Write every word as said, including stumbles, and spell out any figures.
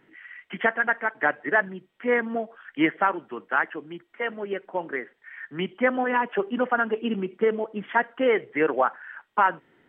tichatanga tagadzira mitemo yesarudzo dzacho, mitemo yeCongress. Mitemo yacho inofanira kunge iri mitemo ichateedzerwa